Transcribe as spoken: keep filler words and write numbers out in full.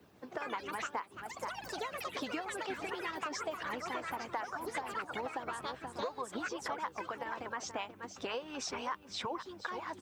となりました。企業向けセミナーとして開催された今回の講座は午後にじから行われまして、経営者や商品開発